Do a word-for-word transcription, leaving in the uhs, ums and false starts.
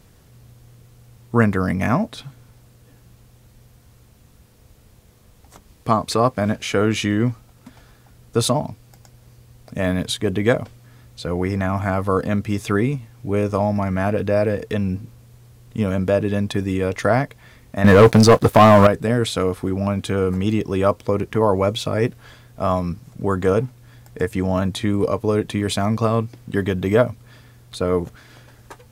Rendering out. Pops up and it shows you the song. And it's good to go. So we now have our M P three with all my metadata in, you know, embedded into the uh, track, and it opens up the file right there. So if we wanted to immediately upload it to our website, um, we're good. If you wanted to upload it to your SoundCloud, you're good to go. So